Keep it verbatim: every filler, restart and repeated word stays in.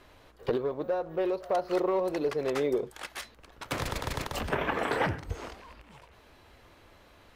El hijo de puta ve los pasos rojos de los enemigos.